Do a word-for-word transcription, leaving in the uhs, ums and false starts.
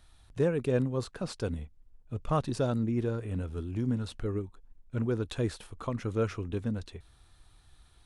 There again was Castany, a partisan leader in a voluminous peruke, and with a taste for controversial divinity.